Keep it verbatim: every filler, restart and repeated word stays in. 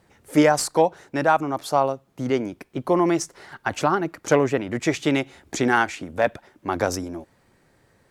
Fiasko nedávno napsal týdeník Economist a článek přeložený do češtiny přináší web magazínu.